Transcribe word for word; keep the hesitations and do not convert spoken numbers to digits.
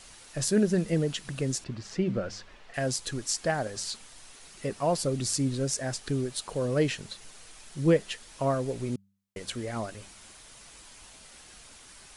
As soon as an image begins to deceive us as to its status, it also deceives us as to its correlations, which are what we know its reality.